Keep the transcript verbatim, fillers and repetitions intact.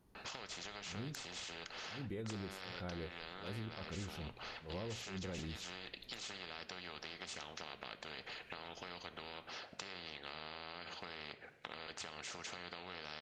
Мы бегали, скакали, лазили по крышам, бывало, что и дрались.